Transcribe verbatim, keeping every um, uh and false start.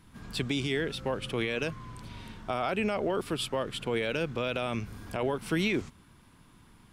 to be here at Sparks Toyota. Uh, I do not work for Sparks Toyota, but um, I work for you.